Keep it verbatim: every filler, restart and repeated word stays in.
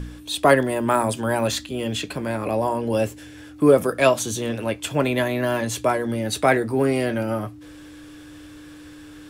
Spider-Man Miles Morales skin should come out along with whoever else is in like twenty ninety-nine Spider-Man, Spider-Gwen, uh,